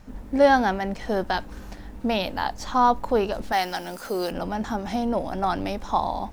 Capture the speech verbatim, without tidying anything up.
เรื่องอะมันคือแบบเมดอะชอบคุยกับแฟนตอนกลางคืนแล้วมันทำให้หนูนอนไม่พอ